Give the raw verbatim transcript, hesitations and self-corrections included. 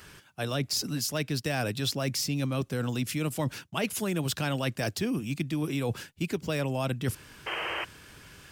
I liked, it's like his dad. I just like seeing him out there in a Leaf uniform. Mike Foligno was kind of like that too. You could do it, you know, he could play at a lot of different.